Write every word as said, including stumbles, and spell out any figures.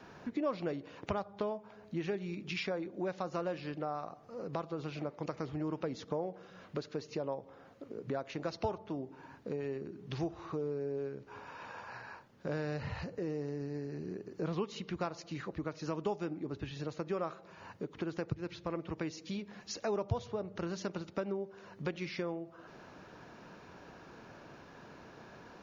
piłki nożnej. Ponadto, jeżeli dzisiaj UEFA zależy na, bardzo zależy na kontaktach z Unią Europejską, bo jest kwestia no, Biała Księga Sportu, dwóch rezolucji piłkarskich o piłkarstwie zawodowym i o bezpieczeństwie na stadionach, które zostały podjęte przez Parlament Europejski, z europosłem, prezesem P Z P N u będzie się